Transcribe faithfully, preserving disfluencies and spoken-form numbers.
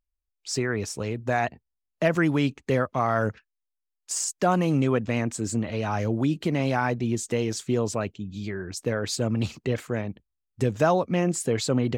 seriously that every week there are stunning new advances in A I. A week in A I these days feels like years. There are so many different developments. There's so many